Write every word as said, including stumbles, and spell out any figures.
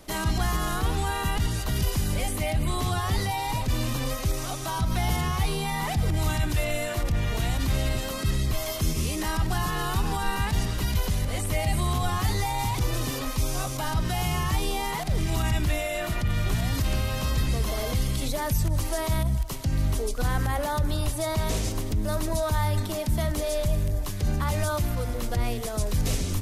Programme à la misère, l'amour qui est fermé, alors faut nous bailler l'homme.